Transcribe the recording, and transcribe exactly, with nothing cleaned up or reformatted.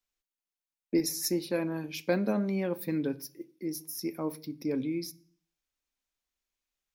Bis sich eine Spenderniere findet, ist sie auf die Dialyse